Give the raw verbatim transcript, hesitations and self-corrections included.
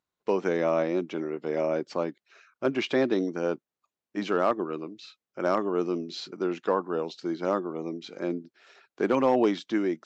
both A I and generative A I. It's like understanding that these are algorithms, and algorithms, there's guardrails to these algorithms, and they don't always do